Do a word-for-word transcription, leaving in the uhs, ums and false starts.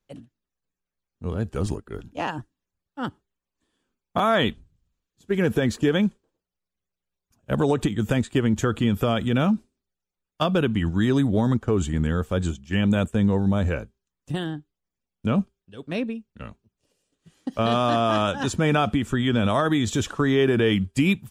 Well, that does look good. Yeah. Huh. All right. Speaking of Thanksgiving, ever looked at your Thanksgiving turkey and thought, you know, I bet it'd be really warm and cozy in there if I just jammed that thing over my head? No? Nope. Maybe. No. Uh, this may not be for you then. Arby's just created a deep